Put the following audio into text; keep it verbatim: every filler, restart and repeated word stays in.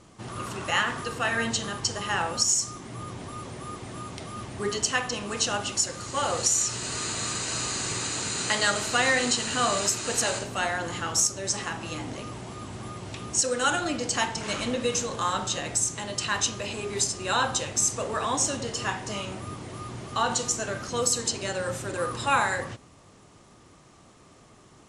If we back the fire engine up to the house, we're detecting which objects are close, and now the fire engine hose puts out the fire in the house, so there's a happy ending. So we're not only detecting the individual objects and attaching behaviors to the objects, but we're also detecting objects that are closer together or further apart